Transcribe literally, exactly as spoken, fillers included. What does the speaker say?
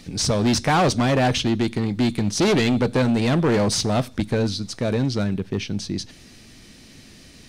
And so these cows might actually be, be conceiving, but then the embryo slough because it's got enzyme deficiencies.